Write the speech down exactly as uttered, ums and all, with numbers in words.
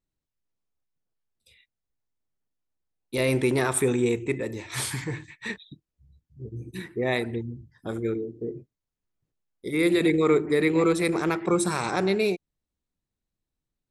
Ya intinya affiliated aja. Ya intinya affiliated. Iya jadi ngurus jadi ngurusin anak perusahaan ini.